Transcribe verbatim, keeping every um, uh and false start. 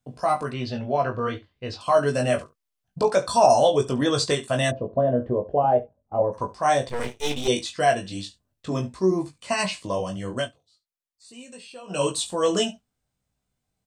properties in Waterbury is harder than ever. Book a call with the Real Estate Financial Planner to apply our proprietary eighty-eight strategies to improve cash flow on your rentals. See the show notes for a link